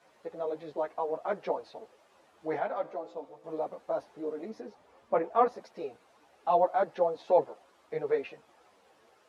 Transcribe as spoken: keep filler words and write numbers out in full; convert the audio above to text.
technologies like our adjoint solver. We had adjoint solver for the past few releases, but in R sixteen, our adjoint solver innovation